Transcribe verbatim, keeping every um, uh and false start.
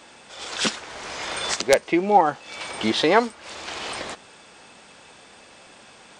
We've got two more. Do you see them?